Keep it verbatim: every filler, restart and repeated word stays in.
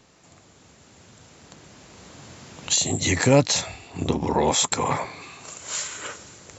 синдикат дубровского